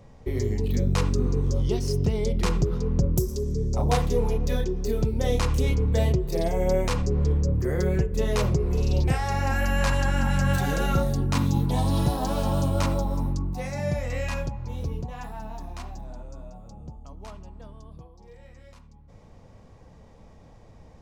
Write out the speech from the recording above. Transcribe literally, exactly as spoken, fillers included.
They do. Yes, they do. What can we do to make it better? Girl, tell me now. Tell me now. Tell me now. I wanna know.